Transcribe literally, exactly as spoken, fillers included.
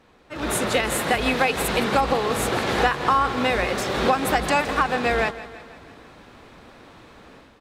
I would suggest that you race in goggles that aren't mirrored, ones that don't have a mirror.